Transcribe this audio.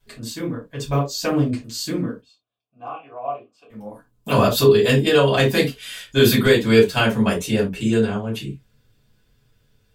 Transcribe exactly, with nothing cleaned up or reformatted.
consumer. It's about selling consumers, not your audience anymore. Oh, absolutely. And, you know, I think there's a great, do we have time for my T M P analogy?